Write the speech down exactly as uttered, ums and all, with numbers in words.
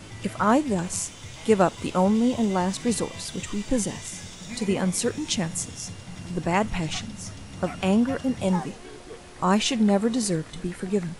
If I thus give up the only and last resource which we possess to the uncertain chances of the bad passions of anger and envy, I should never deserve to be forgiven.